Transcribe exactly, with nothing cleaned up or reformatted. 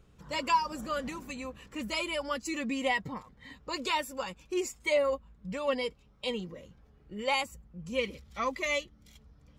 that God was going to do for you because they didn't want you to be that punk. But guess what? He's still doing it anyway. Let's get it, okay?